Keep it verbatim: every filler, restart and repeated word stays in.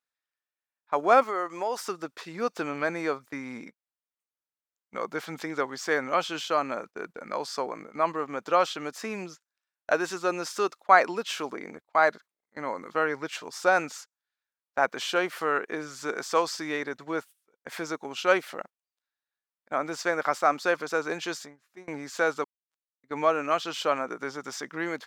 However, most of the piyutim and many of the you know different things that we say in Rosh Hashanah and also in a number of midrashim, it seems that this is understood quite literally, in quite you know in a very literal sense, that the shofar is associated with a physical shofar. You know, in this vein, the Chassam Sofer says an interesting thing. He says that Gemara in Rosh Hashanah that there's a disagreement